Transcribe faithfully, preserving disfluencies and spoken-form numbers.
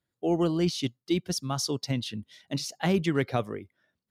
or release your deepest muscle tension and just aid your recovery.